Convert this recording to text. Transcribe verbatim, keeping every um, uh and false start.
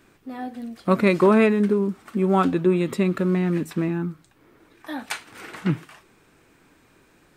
Now then. Okay, go ahead and do. You want to do your Ten Commandments, ma'am? Oh. Hmm.